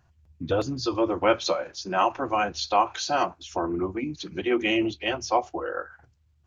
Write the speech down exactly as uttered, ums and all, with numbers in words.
Dozens of other websites now provide stock sounds for movies, video games, and software.